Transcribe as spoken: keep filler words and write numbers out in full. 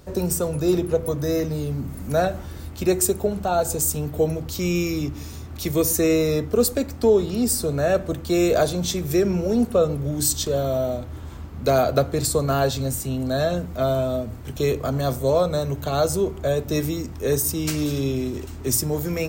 A atenção dele para poder ele, né? Queria que você contasse assim como que que você prospectou isso, né? Porque a gente vê muito a angústia da, da personagem, assim, né? Ah, porque a minha avó, né, no caso, é, teve esse, esse movimento